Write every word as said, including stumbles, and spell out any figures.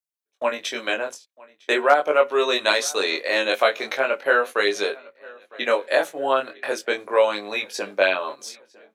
twenty-two minutes. They wrap it up really nicely, and if I can kind of paraphrase it, you know, F one has been growing leaps and bounds